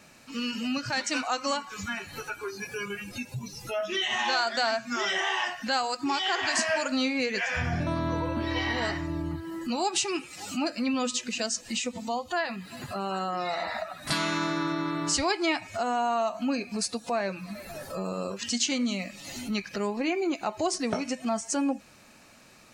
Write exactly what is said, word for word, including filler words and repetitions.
Мы хотим огла... Ты знаешь, кто такой Святой Валентин? Пусть скажет. Да, да. Да, вот Макар до сих пор не верит. Вот. Ну, в общем, мы немножечко сейчас еще поболтаем. Сегодня мы выступаем в течение некоторого времени, а после выйдет на сцену